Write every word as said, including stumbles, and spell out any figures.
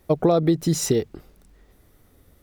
okloa betise.